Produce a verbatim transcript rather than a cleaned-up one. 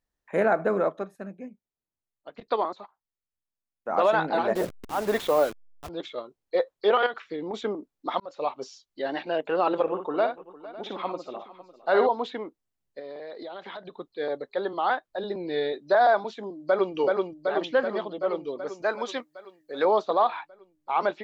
هيلعب دوري ابطال السنه الجايه اكيد طبعا صح. طب انا انا عندي عندي ليك سؤال عندي ليك سؤال ايه, إيه رايك في موسم محمد صلاح؟ بس يعني احنا اتكلمنا عن ليفربول كلها، موسم محمد صلاح هل هو موسم آه يعني في حد كنت آه بتكلم معاه قال لي ان ده موسم بالون دور، بالون يعني مش لازم ياخد البالون دور، بس ده الموسم اللي هو صلاح عمل فيه